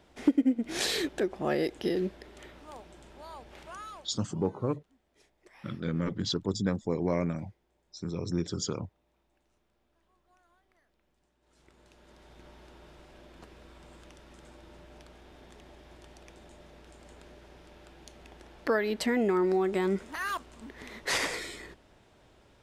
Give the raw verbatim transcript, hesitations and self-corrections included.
The quiet kid. It's not Football Club. And um, I've been supporting them for a while now, since I was little, so. Brody, turn normal again. Help!